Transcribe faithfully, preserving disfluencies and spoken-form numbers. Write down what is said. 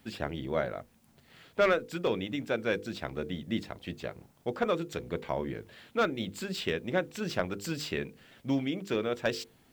自强以外啦。当然，直斗你一定站在自强的 立, 立场去讲。我看到是整个桃园。那你之前，你看自强的之前，鲁明哲呢才